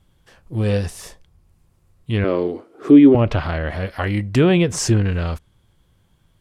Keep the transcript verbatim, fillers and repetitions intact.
with, you know, who you want to hire. Are you doing it soon enough?